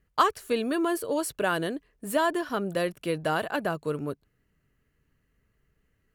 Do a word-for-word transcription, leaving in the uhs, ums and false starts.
اَتھ فِلمہِ منٛز اوس پرانَن زِیٛادٕ ہمدرد کِردار ادا کوٚرمُت۔